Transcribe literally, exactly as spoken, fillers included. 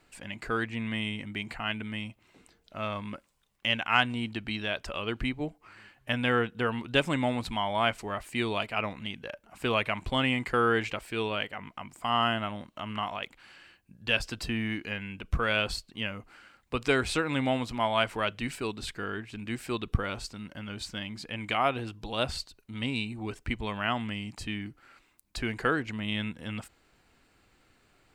and encouraging me and being kind to me. Um, and I need to be that to other people. And there, there are definitely moments in my life where I feel like I don't need that. I feel like I'm plenty encouraged. I feel like I'm, I'm fine. I don't, I'm not like destitute and depressed, you know. But there are certainly moments in my life where I do feel discouraged and do feel depressed and, and those things. And God has blessed me with people around me to to encourage me in, in the